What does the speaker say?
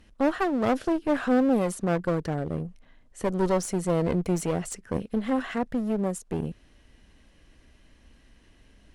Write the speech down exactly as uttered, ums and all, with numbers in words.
"Oh, how lovely your home is, Margot, darling," said little Suzanne enthusiastically, "and how happy you must be."